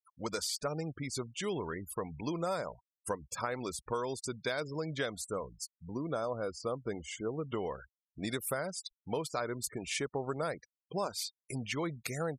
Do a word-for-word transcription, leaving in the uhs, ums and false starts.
with a stunning piece of jewelry from Blue Nile. From timeless pearls to dazzling gemstones, Blue Nile has something she'll adore. Need it fast? Most items can ship overnight. Plus, enjoy guaranteed